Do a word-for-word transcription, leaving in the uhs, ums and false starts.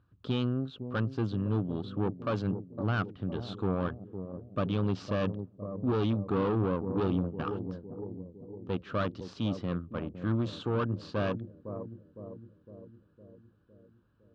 Kings, princes, and nobles who were present laughed him to scorn, but he only said, "Will you go or will you not?" They tried to seize him, but he drew his sword and said,